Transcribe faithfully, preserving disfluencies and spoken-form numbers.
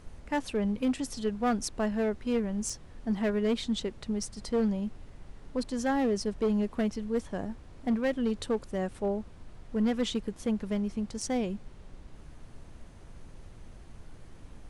Catherine, interested at once by her appearance and her relationship to Mister Tilney, was desirous of being acquainted with her, and readily talked therefore, whenever she could think of anything to say.